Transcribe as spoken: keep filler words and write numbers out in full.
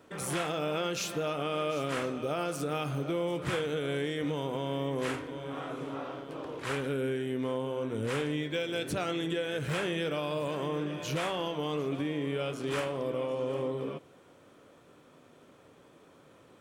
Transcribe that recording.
گذشتند از عهد و پیمان، پیمان ای دل تنگ حیران، جا ماندی از یاران.